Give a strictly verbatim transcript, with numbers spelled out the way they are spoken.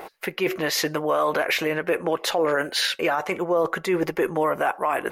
forgiveness in the world, actually, and a bit more tolerance. Yeah, I think the world could do with a bit more of that right